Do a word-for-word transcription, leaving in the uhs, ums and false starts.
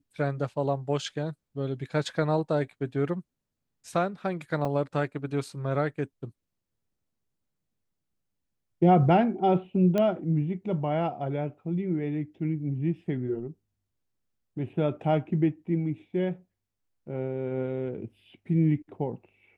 trende falan boşken böyle birkaç kanal takip ediyorum. Sen hangi kanalları takip ediyorsun merak ettim. Ya ben aslında müzikle bayağı alakalıyım ve elektronik müziği seviyorum. Mesela takip ettiğim işte eee Spin Records.